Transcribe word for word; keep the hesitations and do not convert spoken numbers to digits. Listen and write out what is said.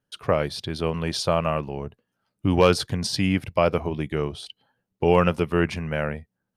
Christ, his only Son, our Lord, who was conceived by the Holy Ghost, born of the Virgin Mary,